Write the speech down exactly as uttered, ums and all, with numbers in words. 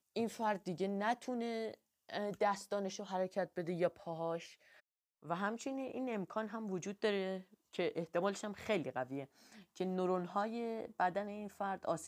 این فرد دیگه نتونه دستانش رو حرکت بده یا پاهاش. و همچنین این امکان هم وجود داره که احتمالش هم خیلی قویه که نورون‌های بدن این فرد آسیب